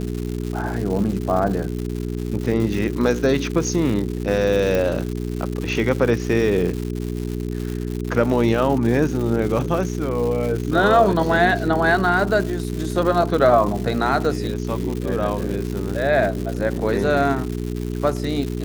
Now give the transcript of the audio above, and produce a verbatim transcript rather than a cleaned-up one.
Ai, o Homem de Palha. Entendi. Mas daí, tipo assim, é... chega a aparecer cramonhão mesmo no negócio? Ou é só não, não é, não é nada de, de sobrenatural. Não tem nada assim. É só cultural é, mesmo, né? É, mas é coisa... Entendi. Tipo assim...